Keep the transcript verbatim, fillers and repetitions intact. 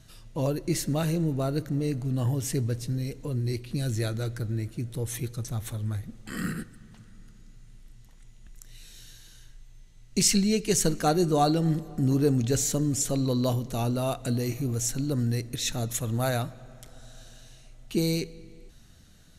और इस माह मुबारक में गुनाहों से बचने और नेकियां ज़्यादा करने की तौफीक अता फरमाए। इसलिए कि सरकार दो आलम नूर मुजस्सम सल्लल्लाहु ताला अलैहि वसल्लम ने इरशाद फरमाया कि